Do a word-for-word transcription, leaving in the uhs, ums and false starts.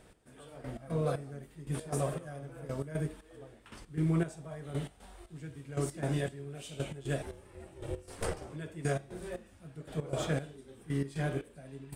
الله يبارك فيك ان شاء الله ويعلم في اولادك. بالمناسبه ايضا اجدد له التهنئه بمناسبه نجاح ابنتنا الدكتوره شهد في شهاده التعليم